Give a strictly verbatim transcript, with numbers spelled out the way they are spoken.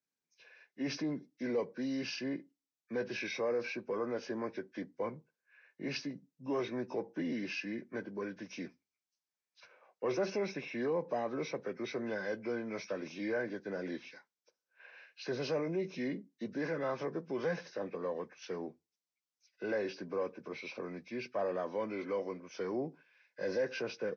ή στην υλοποίηση με τη συσσόρευση πολλών εθήμων και τύπων ή στην κοσμικοποίηση με την πολιτική. Ως δεύτερο στοιχείο, ο Παύλος απαιτούσε μια έντονη νοσταλγία για την αλήθεια. Στη Θεσσαλονίκη υπήρχαν άνθρωποι που δέχτηκαν το Λόγο του Θεού. Λέει στην πρώτη προς Θεσσαλονικής, παραλαβώντες Λόγων του Θεού, εδέξαστε